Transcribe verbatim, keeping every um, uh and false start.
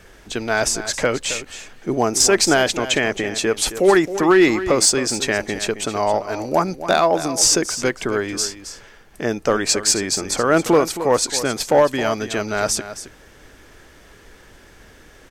gymnastics coach who won six national championships, forty-three postseason championships in all, and one thousand six victories in thirty-six seasons. Her influence, of course, extends far beyond the gymnastics